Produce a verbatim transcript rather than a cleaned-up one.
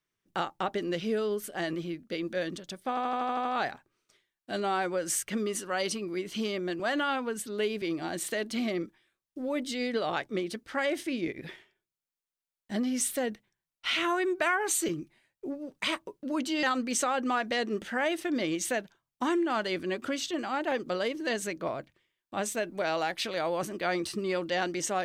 uh, up in the hills, and he'd been burnt at a fire. And I was commiserating with him. And when I was leaving, I said to him, "Would you like me to pray for you?" And he said, "How embarrassing. How, would you down beside my bed and pray for me?" He said, "I'm not even a Christian. I don't believe there's a God." I said, "Well, actually, I wasn't going to kneel down beside